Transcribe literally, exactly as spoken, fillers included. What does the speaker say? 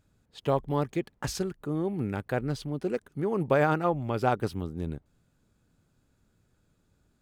Stock market اصل کٲم نہٕ کرنس متعلق میون بیان آو مذاقس منٛز ننہٕ۔